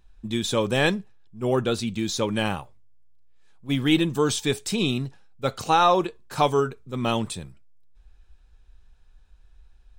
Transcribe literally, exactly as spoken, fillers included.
do so then, nor does he do so now. We read in verse fifteen, the cloud covered the mountain.